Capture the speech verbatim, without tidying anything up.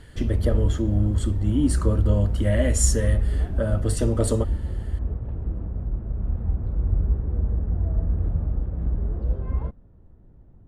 Ci becchiamo su, su Discord o O T S, eh, possiamo casomai...